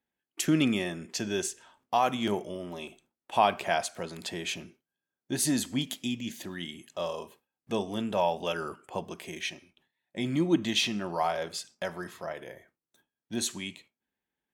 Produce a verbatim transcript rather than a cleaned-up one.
tuning in to this audio-only podcast presentation. This is week eighty-three of the Lindahl Letter publication. A new edition arrives every Friday. This week,